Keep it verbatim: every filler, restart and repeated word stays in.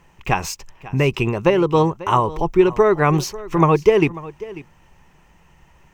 Cast, making available our popular programs from our daily